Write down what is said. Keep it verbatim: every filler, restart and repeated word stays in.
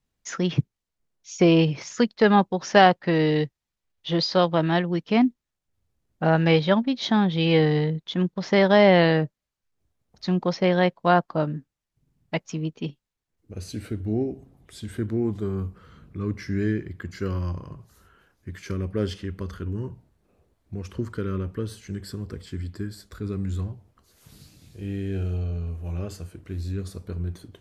Oui. C'est strictement pour ça que je sors vraiment le week-end. Euh, mais j'ai envie de changer. Euh, tu me conseillerais, euh, tu me conseillerais quoi comme activité? Bah, s'il fait beau, s'il fait beau de là où tu es et que tu as, et que tu as la plage qui est pas très loin, moi je trouve qu'aller à la plage c'est une excellente activité, c'est très amusant. Et euh, voilà, ça fait plaisir, ça permet de, de